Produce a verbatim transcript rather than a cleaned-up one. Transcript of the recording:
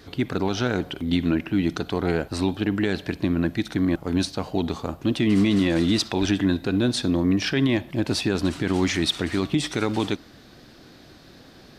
И продолжают гибнуть люди, которые злоупотребляют спиртными напитками в местах отдыха. Но, тем не менее, есть положительные тенденции на уменьшение. Это связано в первую очередь с профилактической работой.